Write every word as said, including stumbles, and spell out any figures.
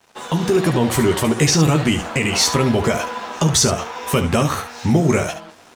Amptelike bankverloot van S A Rugby en die Springbokke. Absa, vandag, môre.